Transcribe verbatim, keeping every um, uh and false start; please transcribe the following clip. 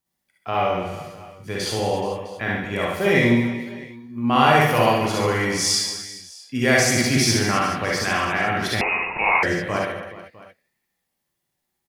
of this whole MPL thing, my thought was always, yes, these pieces are not in place now, and I understand, but